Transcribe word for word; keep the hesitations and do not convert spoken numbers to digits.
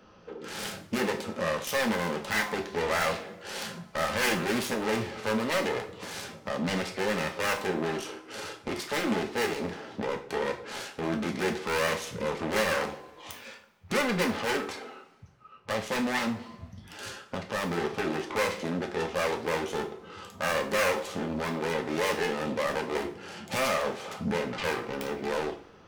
give a uh, sermon on a topic that I uh, heard recently from another uh, minister, and I thought it was extremely fitting, but uh, it would be good for us as well. Have you ever been hurt by someone? That's probably a foolish question, because all of those are uh, adults in one way or the other undoubtedly have been hurt, and as you'll